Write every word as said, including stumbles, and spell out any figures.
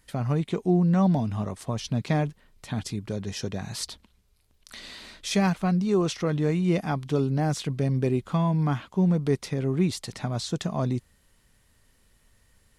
کشورهایی که او نام آنها را فاش نکرد ترتیب داده شده است. شهروندی استرالیایی عبدالنصر بمبریکا محکوم به تروریست توسط عالی